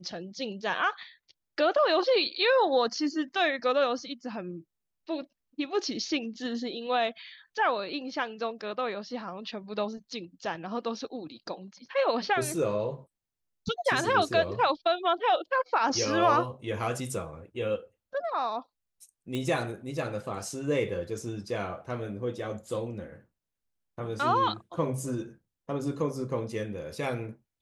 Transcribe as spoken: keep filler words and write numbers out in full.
城近战啊。格斗游戏，因为我其实对于格斗游戏一直很不提不起兴致，是因为在我的印象中，格斗游戏好像全部都是近战，然后都是物理攻击。它有像不是哦，真假？它有跟它有分吗？它有它有法师吗？有有好几种，有真的哦。你讲的你讲的法师类的，就是叫他们会叫 zoner， 他们是控制、哦、他们是控制空间的，像